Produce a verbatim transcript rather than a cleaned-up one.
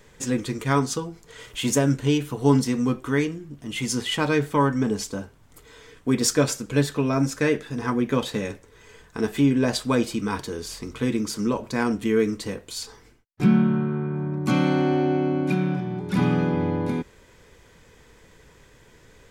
Islington Council, she's M P for Hornsey and Wood Green, and she's a shadow foreign minister. We discuss the political landscape and how we got here, and a few less weighty matters, including some lockdown viewing tips.